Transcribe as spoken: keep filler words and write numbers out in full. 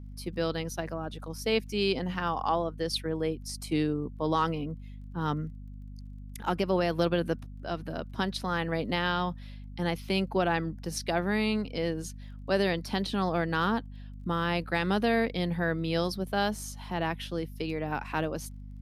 to building psychological safety and how all of this relates to belonging. Um, I'll give away a little bit of the of the punchline right now. And I think what I'm discovering is, whether intentional or not, my grandmother in her meals with us had actually figured out how to